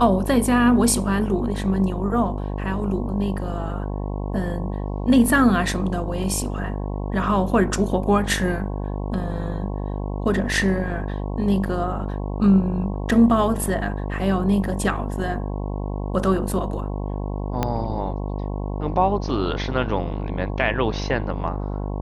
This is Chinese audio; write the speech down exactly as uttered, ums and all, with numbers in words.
哦，我在家我喜欢卤那什么牛肉，还有卤那个嗯内脏啊什么的，我也喜欢。然后或者煮火锅吃，嗯，或者是那个嗯蒸包子，还有那个饺子，我都有做过。哦，那个包子是那种里面带肉馅的吗？